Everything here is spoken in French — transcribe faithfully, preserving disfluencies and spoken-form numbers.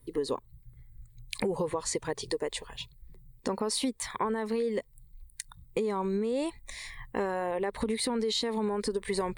si besoin, ou revoir ses pratiques de pâturage. Donc ensuite, en avril et en mai, euh, la production des chèvres monte de plus en